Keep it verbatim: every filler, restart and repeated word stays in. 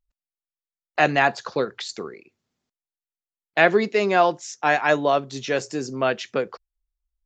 and that's Clerks three. Everything else I, I loved just as much, but